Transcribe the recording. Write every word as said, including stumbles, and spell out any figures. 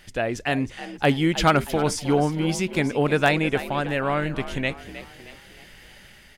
days. And are you trying to force your music, and or do they need to find their own to connect?